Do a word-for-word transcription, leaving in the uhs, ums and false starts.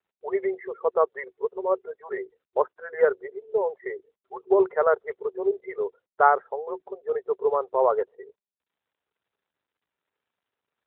ঊনবিংশ শতাব্দীর প্রথমার্ধ জুড়ে অস্ট্রেলিয়ার বিভিন্ন অংশে ফুটবল খেলার যে প্রচলন ছিল তার সংরক্ষণজনিত প্রমাণ পাওয়া গেছে।